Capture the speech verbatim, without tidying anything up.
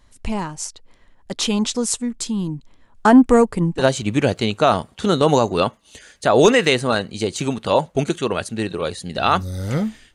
past, a changeless routine, unbroken. 다시 리뷰를 할 테니까 이는 넘어가고요. 자, 일에 대해서만 이제 지금부터 본격적으로 말씀드리도록 하겠습니다. 네.